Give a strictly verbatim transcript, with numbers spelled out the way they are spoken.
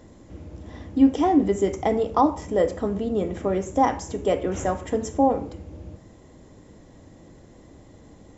You can visit any outlet convenient for your steps to get yourself transformed.